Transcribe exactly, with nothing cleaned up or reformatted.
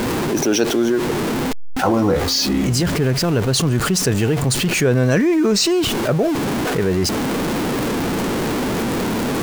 Il te le jette aux yeux. Ah ouais, ouais, c'est... Et dire que l'acteur de la Passion du Christ a viré Conspicuous à lui aussi. Ah bon? Eh ben, des...